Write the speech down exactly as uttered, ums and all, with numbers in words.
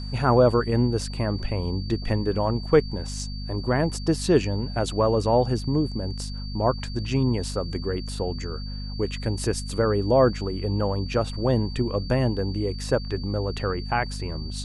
however, in this campaign depended on quickness, and Grant's decision, as well as all his movements, marked the genius of the great soldier, which consists very largely in knowing just when to abandon the accepted military axioms.